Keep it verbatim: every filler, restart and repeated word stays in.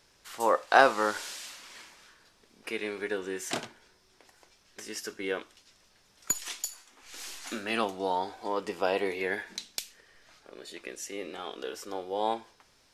forever getting rid of this. This used to be a middle wall or divider here. I don't know if you can see it now. There's no wall.